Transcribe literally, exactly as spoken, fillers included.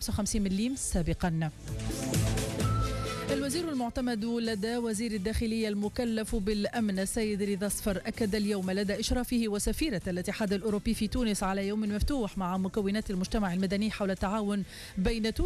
خمسة وخمسين مليم سابقا. الوزير المعتمد لدى وزير الداخلية المكلف بالأمن السيد رضا صفر أكد اليوم لدى إشرافه وسفيرة الاتحاد الأوروبي في تونس على يوم مفتوح مع مكونات المجتمع المدني حول التعاون بين تونس